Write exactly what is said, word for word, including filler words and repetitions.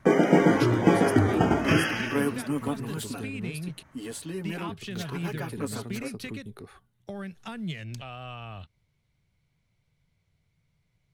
Если мир сотрудников.